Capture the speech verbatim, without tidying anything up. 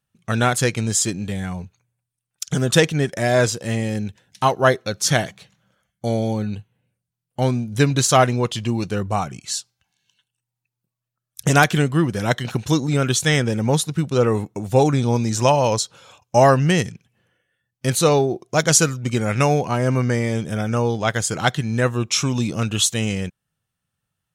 are not taking this sitting down, and they're taking it as an outright attack on on them deciding what to do with their bodies. And I can agree with that. I can completely understand that. And most of the people that are voting on these laws are men. And so, like I said at the beginning, I know I am a man, and I know, like I said, I can never truly understand